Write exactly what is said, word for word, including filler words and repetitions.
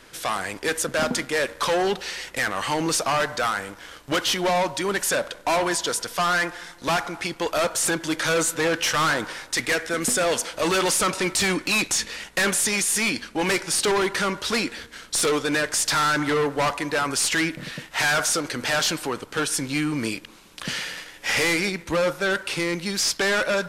It's about to get cold and our homeless are dying. What you all do and accept, always justifying, locking people up simply cause they're trying to get themselves a little something to eat. M C C will make the story complete. So the next time you're walking down the street, have some compassion for the person you meet. Hey brother, can you spare a